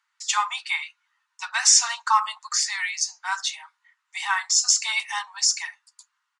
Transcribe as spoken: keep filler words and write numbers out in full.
Jommeke, the best-selling comic book series in Belgium, behind Suske and Wiske.